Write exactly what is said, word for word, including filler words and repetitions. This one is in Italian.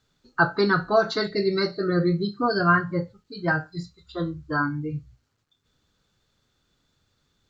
Appena può cerca di metterlo in ridicolo davanti a tutti gli altri specializzandi.